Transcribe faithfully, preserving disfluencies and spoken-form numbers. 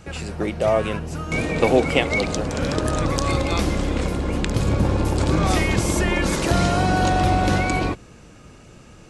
She's a great dog, and the whole camp loves her.